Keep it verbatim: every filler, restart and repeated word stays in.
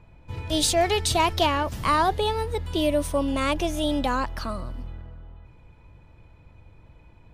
Be sure to check out Alabama the Beautiful Magazine dot com.